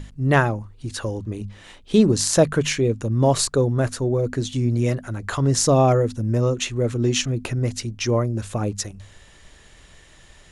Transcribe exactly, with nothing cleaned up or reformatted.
Now, he told me, he was secretary of the Moscow Metalworkers Union and a commissar of the Military Revolutionary Committee during the fighting.